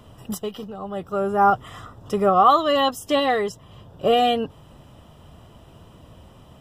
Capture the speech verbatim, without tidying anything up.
I'm taking all my clothes out to go all the way upstairs, and